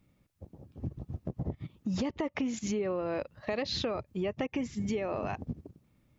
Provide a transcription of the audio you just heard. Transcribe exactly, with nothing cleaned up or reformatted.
Я так и сделаю. Хорошо, я так и сделала.